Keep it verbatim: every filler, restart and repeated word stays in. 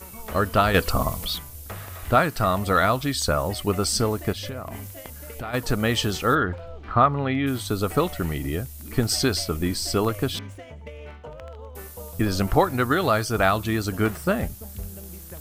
are diatoms. Diatoms are algae cells with a silica shell. Diatomaceous earth, commonly used as a filter media, consists of these silica shells. It is important to realize that algae is a good thing.